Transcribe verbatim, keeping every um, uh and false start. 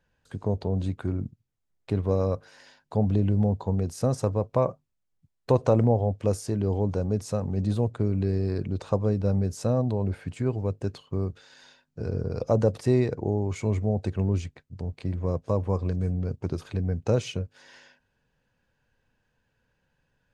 Parce que quand on dit que qu'elle va combler le manque en médecin, ça va pas totalement remplacer le rôle d'un médecin. Mais disons que les- le travail d'un médecin dans le futur va être euh, euh, adapté aux changements technologiques. Donc, il va pas avoir les mêmes, peut-être les mêmes tâches.